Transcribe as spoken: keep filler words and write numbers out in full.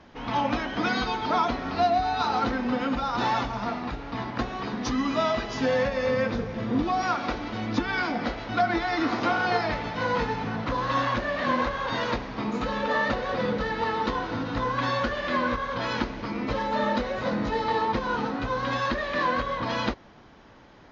Only blue cross I remember. True love it said. One, two, let me hear you sing.